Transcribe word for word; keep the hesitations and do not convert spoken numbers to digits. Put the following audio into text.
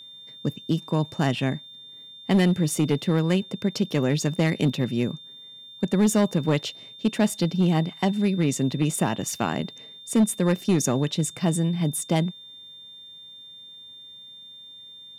with equal pleasure, and then proceeded to relate the particulars of their interview, with the result of which he trusted he had every reason to be satisfied, since the refusal which his cousin had steadfastly